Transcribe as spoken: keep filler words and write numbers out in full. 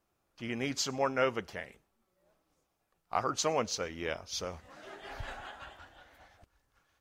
Do you need some more Novocaine? I heard someone say yeah, so.